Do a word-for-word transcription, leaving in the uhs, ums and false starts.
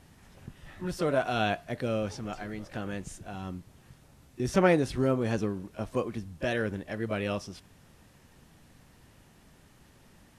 I'm going to sort of uh, echo some of Irene's comments. Um, there's somebody in this room who has a, a foot which is better than everybody else's.